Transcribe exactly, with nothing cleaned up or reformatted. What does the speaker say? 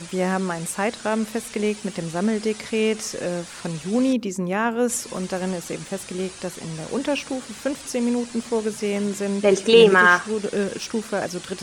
Wir haben einen Zeitrahmen festgelegt mit dem Sammeldekret von Juni diesen Jahres und darin ist eben festgelegt, dass in der Unterstufe fünfzehn Minuten vorgesehen sind. Del Klima. In der Mittelstufe, also drittes